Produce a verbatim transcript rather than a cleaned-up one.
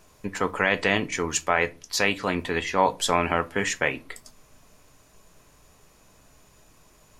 Central credentials by cycling to the shops on her pushbike.